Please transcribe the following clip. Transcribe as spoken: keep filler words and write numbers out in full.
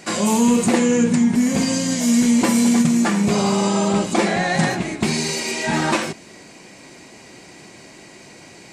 Onde vivi, onde